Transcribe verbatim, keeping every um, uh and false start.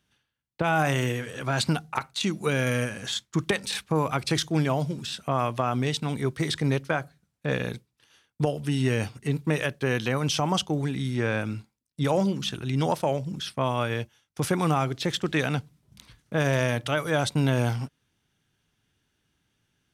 der øh, var jeg sådan en aktiv øh, student på Arkitektskolen i Aarhus, og var med i sådan nogle europæiske netværk, øh, hvor vi øh, endte med at øh, lave en sommerskole i, øh, i Aarhus, eller lige nord for Aarhus, for, øh, for fem hundrede arkitektstuderende. Øh, drev jeg sådan... Øh,